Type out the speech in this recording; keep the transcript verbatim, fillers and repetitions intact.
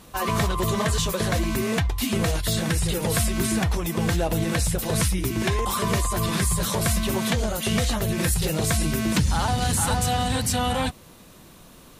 علی کنه با تو نازشو بخری دیگه باید تو شمس که واسی بوس نکنی با اون لبای مثل پاسی آخه یه حس تو حس خاصی که با تو دارم که یه کمه دونست که ناستی عوض ستاره تارا